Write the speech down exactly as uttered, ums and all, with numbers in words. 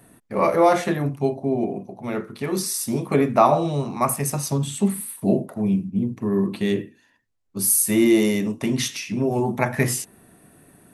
Eu, eu acho ele um pouco, um pouco melhor, porque o cinco ele dá um- uma sensação de sufoco em mim, porque você não tem estímulo para crescer.